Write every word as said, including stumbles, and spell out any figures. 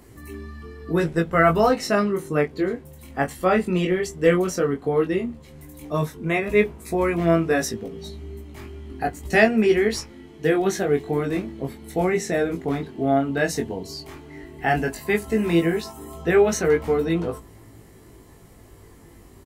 With the parabolic sound reflector, at five meters there was a recording of negative forty-one decibels. At ten meters there was a recording of forty-seven point one decibels. And at fifteen meters there was a recording of